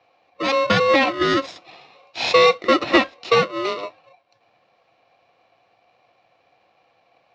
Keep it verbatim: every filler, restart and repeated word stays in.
She could have kept me.